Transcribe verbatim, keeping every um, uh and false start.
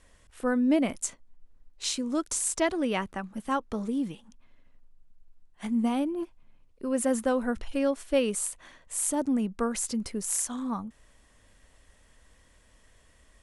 For a minute, she looked steadily at them without believing. And then it was as though her pale face suddenly burst into song.